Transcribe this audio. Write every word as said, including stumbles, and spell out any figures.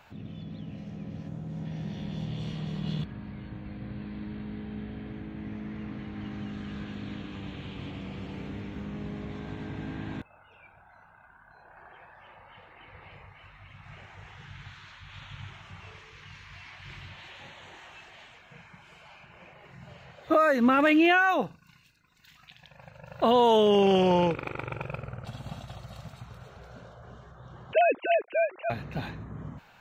Ơi, mà mày nghiêu. Ồ.